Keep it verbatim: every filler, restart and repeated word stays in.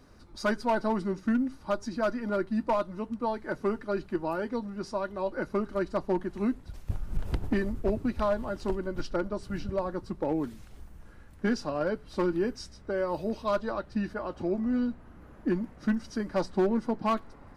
Seit zweitausendfünf hat sich ja die Energie Baden-Württemberg erfolgreich geweigert und wir sagen auch erfolgreich davor gedrückt, in Obrigheim ein sogenanntes Standard-Zwischenlager zu bauen. Deshalb soll jetzt der hochradioaktive Atommüll in fünfzehn Kastoren verpackt